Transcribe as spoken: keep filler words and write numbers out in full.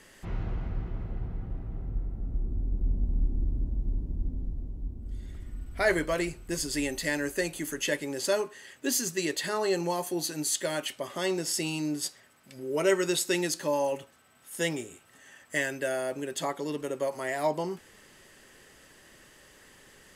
Hi everybody, this is Ian Tanner. Thank you for checking this out. This is the Italian Waffles and Scotch behind the scenes, whatever this thing is called, thingy. And uh, I'm going to talk a little bit about my album.